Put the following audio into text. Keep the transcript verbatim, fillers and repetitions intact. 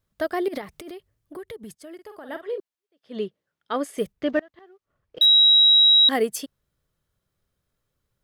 ଗତକାଲି ରାତିରେ ଗୋଟେ ବିଚଳିତ କଲା ଭଳି ଦେଖିଲି, ଆଉ ସେତେବେଳଠାରୁ ଏ ବାହାରିଛି।